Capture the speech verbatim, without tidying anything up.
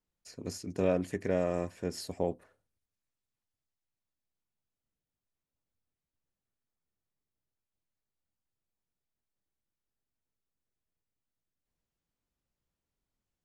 بس انت بقى الفكرة في الصحاب.